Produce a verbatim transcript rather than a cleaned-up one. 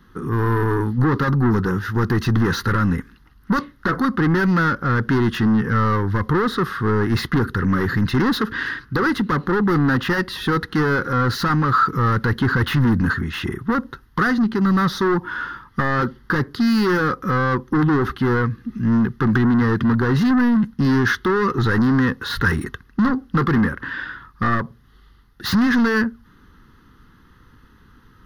э, год от года, вот эти две стороны. Вот такой примерно э, перечень э, вопросов э, и спектр моих интересов. Давайте попробуем начать все-таки э, с самых э, таких очевидных вещей. Вот праздники на носу. Э, какие э, уловки э, применяют магазины и что за ними стоит? Ну, например, э, сниженные